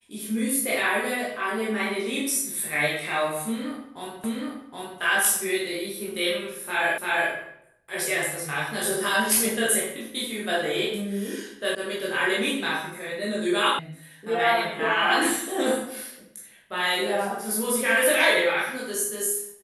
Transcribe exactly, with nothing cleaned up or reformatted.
Ich müsste alle, alle meine Liebsten freikaufen und, und das würde ich in dem Fall, Fall als erstes machen. Also da habe ich mir tatsächlich überlegt, mhm. damit dann alle mitmachen können und überhaupt ja, einen Plan. Ja. Weil ja. das muss ich alles alleine machen und das, das